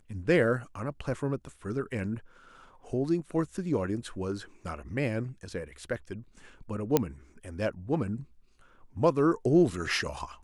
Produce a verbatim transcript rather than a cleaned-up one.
And there, on a platform at the further end, holding forth to the audience, was not a man, as I had expected, but a woman, and that woman, Mother Oldershaw.